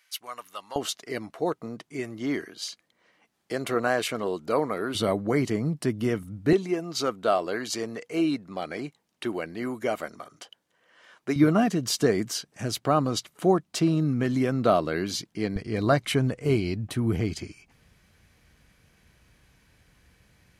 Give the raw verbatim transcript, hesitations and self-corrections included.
It's one of the most important in years. International donors are waiting to give billions of dollars in aid money to a new government. The United States has promised fourteen million dollars in election aid to Haiti.